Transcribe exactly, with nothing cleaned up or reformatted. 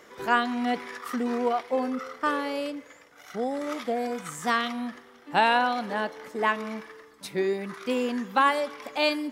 pranget Flur und Hain, Vogelsang, Hörnerklang, tönt den Wald entlang.